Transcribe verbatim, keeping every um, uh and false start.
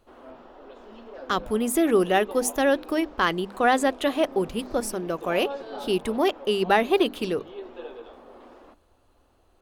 আপুনি যে ৰোলাৰ কোষ্টাৰতকৈ পানীত কৰা যাত্ৰাহে অধিক পচন্দ কৰে সেইটো মই এইবাৰহে দেখিলোঁ।